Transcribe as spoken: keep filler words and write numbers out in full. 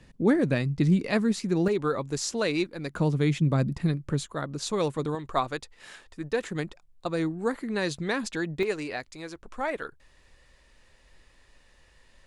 Where, then, did he ever see the labor of the slave and the cultivation by the tenant prescribe the soil for their own profit, to the detriment of a recognized master daily acting as a proprietor?